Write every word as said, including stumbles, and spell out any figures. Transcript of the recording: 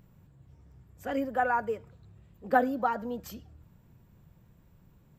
शरीर गला देत, गरीब आदमी छी।